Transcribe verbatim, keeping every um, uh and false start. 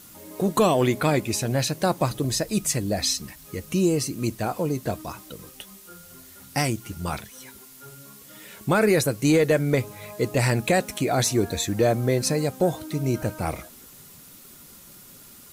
Kuka oli kaikissa näissä tapahtumissa itse läsnä ja tiesi, mitä oli tapahtunut? Äiti Maria. Mariasta tiedämme, että hän kätki asioita sydämeensä ja pohti niitä tarkkaan.